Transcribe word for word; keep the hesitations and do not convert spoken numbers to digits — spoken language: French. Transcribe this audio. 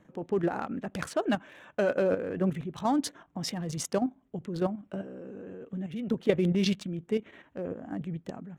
à propos de la, de la personne, euh, euh, donc Willy Brandt, ancien résistant, opposant euh, au nazisme, donc il y avait une légitimité euh, indubitable.